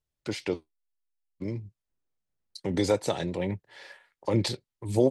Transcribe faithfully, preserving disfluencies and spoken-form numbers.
bestimmen und Gesetze einbringen. Und wo